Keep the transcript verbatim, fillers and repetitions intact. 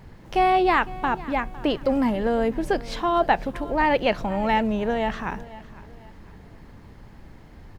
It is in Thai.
แกอยากปรับอยากติตรงไหนเลยรู้สึกชอบแบบทุกๆรายละเอียดของโรงแรมนี้เลยอะค่ะ